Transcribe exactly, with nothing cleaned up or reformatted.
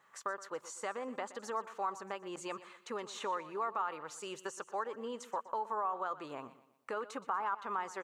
Experts with seven best-absorbed forms of magnesium to ensure your body receives the support it needs for overall well-being. Go to bioptimizer